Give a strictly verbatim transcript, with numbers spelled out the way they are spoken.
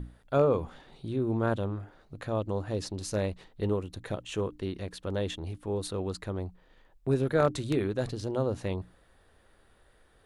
"Oh, you, madam," the Cardinal hastened to say, in order to cut short the explanation he foresaw was coming. "With regard to you, that is another thing."